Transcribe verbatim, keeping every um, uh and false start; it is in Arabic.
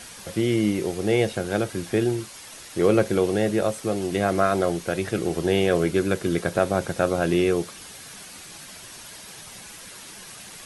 في أغنية شغالة في الفيلم، يقول لك الأغنية دي أصلا ليها معنى وتاريخ الأغنية، ويجيب لك اللي كتبها كتبها ليه.